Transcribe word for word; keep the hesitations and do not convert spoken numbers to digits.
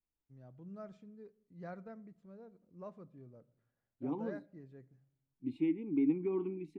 Ya bunlar şimdi yerden bitmeler laf atıyorlar. Ya Yalnız dayak yiyecek. bir şey diyeyim mi? Benim gördüğüm lise